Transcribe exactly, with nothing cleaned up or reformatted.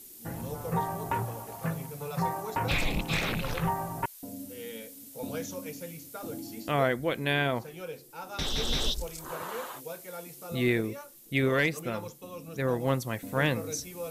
no corresponde con lo que están diciendo las encuestas. Entonces, eh, como eso, ese listado existe. Alright, what now? Señores, hagan eso por internet, igual que la lista de la you, you erased them. They were once my friends.